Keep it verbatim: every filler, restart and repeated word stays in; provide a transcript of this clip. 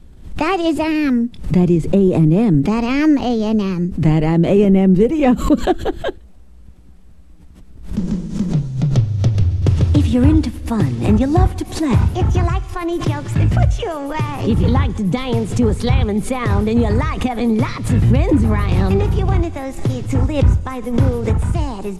That is um. That is A and M. That am A and M. That am A and M video. If you're into fun and you love to play. If you like funny jokes that put you away. If you like to dance to a slamming sound and you like having lots of friends around. And if you're one of those kids who lives by the rule that's sad as